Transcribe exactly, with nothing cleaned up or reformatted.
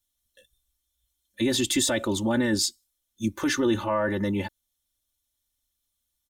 I guess there's two cycles. One is you push really hard and then you have